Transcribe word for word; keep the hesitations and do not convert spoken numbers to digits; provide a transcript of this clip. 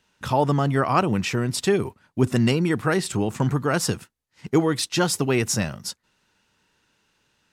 Call them on your auto insurance too with the Name Your Price tool from Progressive. It works just the way it sounds.